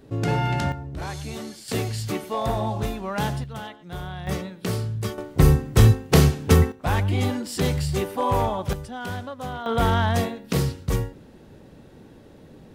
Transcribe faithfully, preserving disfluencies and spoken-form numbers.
Back in sixty-four we were at it like knives. Back in sixty-four, the time of our lives.